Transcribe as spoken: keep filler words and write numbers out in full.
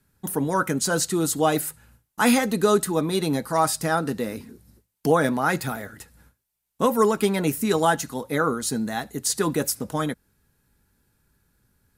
from work and says to his wife, "I had to go to a meeting across town today. Boy, am I tired." Overlooking any theological errors in that, it still gets the point.